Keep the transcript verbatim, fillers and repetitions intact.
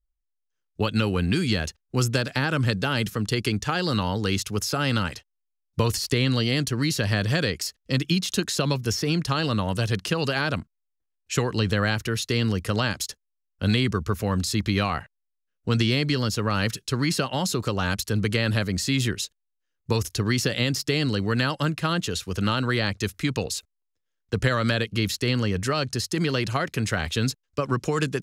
What no one knew yet was that Adam had died from taking Tylenol laced with cyanide. Both Stanley and Teresa had headaches, and each took some of the same Tylenol that had killed Adam. Shortly thereafter, Stanley collapsed. A neighbor performed C P R. When the ambulance arrived, Teresa also collapsed and began having seizures. Both Teresa and Stanley were now unconscious with non-reactive pupils. The paramedic gave Stanley a drug to stimulate heart contractions, but reported that